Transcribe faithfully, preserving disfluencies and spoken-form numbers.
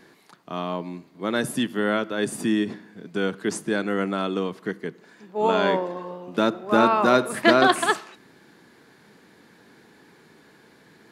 Um, when I see Virat, I see the Cristiano Ronaldo of cricket. Whoa. Like that, that, wow. that's, that's